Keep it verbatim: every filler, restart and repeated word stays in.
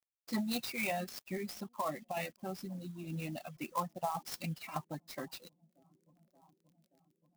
Demetrius drew support by opposing the union of the Orthodox and Catholic churches.